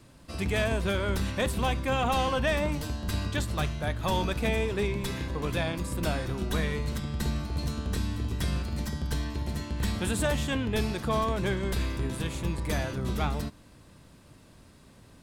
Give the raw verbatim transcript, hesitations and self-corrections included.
Together, it's like a holiday, just like back home at Kaylee, where we'll dance the night away. There's a session in the corner, musicians gather round.